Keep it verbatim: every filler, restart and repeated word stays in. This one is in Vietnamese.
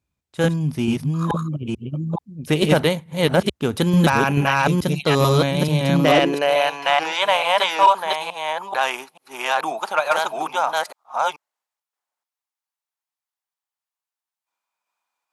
Chân gì không thì dễ thật đấy, hay là nó thì kiểu chân bàn đàn, chân tường này, chân đèn nè, đèn ghế này, đèn tôn này, đầy thì đủ các thể loại áo sơ cũ chưa?